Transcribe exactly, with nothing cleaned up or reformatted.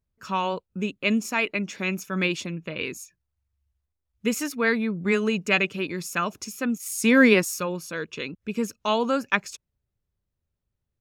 call the insight and transformation phase. This is where you really dedicate yourself to some serious soul searching, because all those extra